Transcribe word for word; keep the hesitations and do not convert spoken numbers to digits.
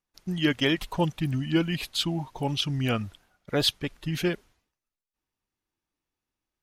ihr Geld kontinuierlich zu konsumieren, resp.